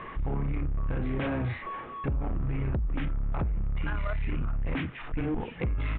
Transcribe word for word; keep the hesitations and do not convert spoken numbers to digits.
for you possess. Don't be a B I T C H, fuel H